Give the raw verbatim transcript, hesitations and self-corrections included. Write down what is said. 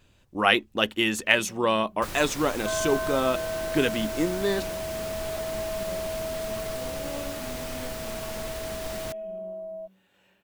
right? Like, is Ezra, are Ezra and Ahsoka gonna be in this?